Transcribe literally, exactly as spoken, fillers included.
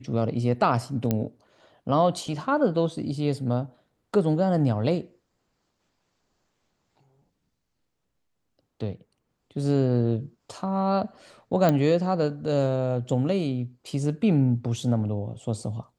主要的一些大型动物，然后其他的都是一些什么各种各样的鸟类。对，就是它，我感觉它的的种类其实并不是那么多，说实话。